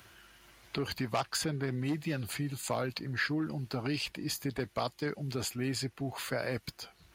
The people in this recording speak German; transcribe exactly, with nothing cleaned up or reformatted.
Durch die wachsende Medienvielfalt im Schulunterricht ist die Debatte um das Lesebuch verebbt.